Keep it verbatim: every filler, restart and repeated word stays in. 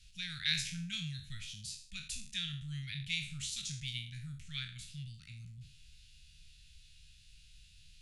Claire asked her no more questions, but took down a broom and gave her such a beating that her pride was humbled a little.